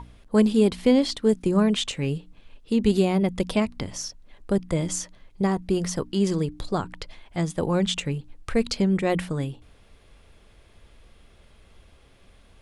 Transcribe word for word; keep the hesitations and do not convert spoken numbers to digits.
When he had finished with the orange tree, he began at the cactus, but this, not being so easily plucked as the orange tree, pricked him dreadfully.